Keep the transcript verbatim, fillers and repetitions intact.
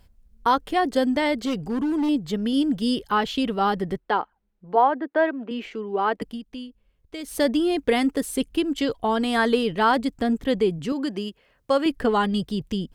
आखेआ जंदा ऐ जे गुरु ने जमीन गी आशीर्वाद दित्ता, बौद्ध धर्म दी शुरुआत कीती ते सदियें परैंत्त सिक्किम च औने आह्‌ले राजतंत्र दे जुग दी भविक्खवाणी कीती।